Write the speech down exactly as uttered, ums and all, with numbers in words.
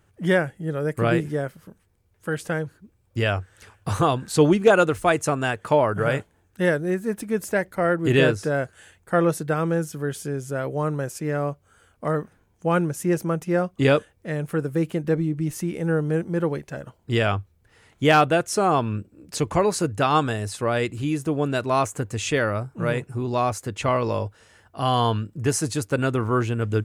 Yeah, you know, that could right? be, yeah, first time. Yeah. Um, so we've got other fights on that card, right? Uh, yeah, it's, it's a good stack card. We've it got is. Uh, Carlos Adames versus uh, Juan Maciel, or Juan Macias Montiel. Yep. And for the vacant W B C interim mid- middleweight title. Yeah. Yeah, that's um. So Carlos Adames, right? He's the one that lost to Teixeira, right? Mm-hmm. Who lost to Charlo. Um, this is just another version of the